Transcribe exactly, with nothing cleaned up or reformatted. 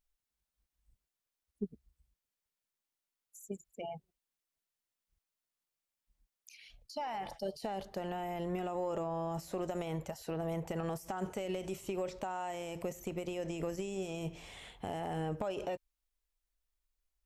Sì, sì, sì. Certo, certo, è il è il mio lavoro, assolutamente, assolutamente, nonostante le difficoltà e questi periodi così, eh, poi eh,